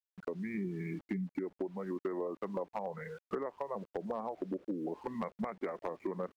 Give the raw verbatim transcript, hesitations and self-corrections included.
ก็มีสิ่งเจือปนมาอยู่แต่ว่าสำหรับเฮาเนี่ยเวลาเขานำเข้ามาเฮาก็บ่ฮู้ว่ามันมาจากภาคส่วนใด